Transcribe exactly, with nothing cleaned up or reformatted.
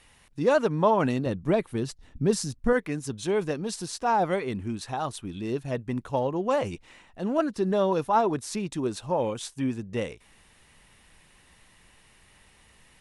The other morning at breakfast, Missus Perkins observed that Mister Stiver, in whose house we live, had been called away, and wanted to know if I would see to his horse through the day.